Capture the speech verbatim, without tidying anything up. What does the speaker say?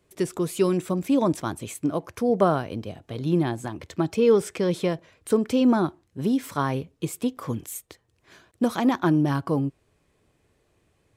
Diskussion vom vierundzwanzigsten Oktober in der Berliner Sankt Matthäuskirche zum Thema »Wie frei ist die Kunst?« Noch eine Anmerkung: